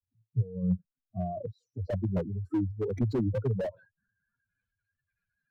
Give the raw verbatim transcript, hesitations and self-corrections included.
for uh for something like you know Facebook. Okay, so you're talking about